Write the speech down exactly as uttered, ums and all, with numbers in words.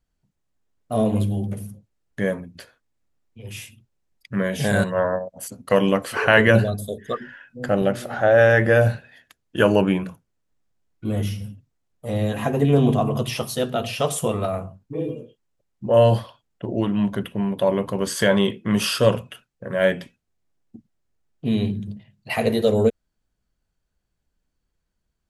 اه مظبوط. جامد. ماشي. ماشي، آه، انا افكر لك في دورك انت بقى حاجة. تفكر. افكر لك في حاجة. يلا بينا. ماشي. آه، الحاجة دي من المتعلقات الشخصية بتاعت الشخص ولا؟ اه، تقول ممكن تكون متعلقة بس يعني مش شرط، يعني عادي. مم. الحاجة دي ضرورية؟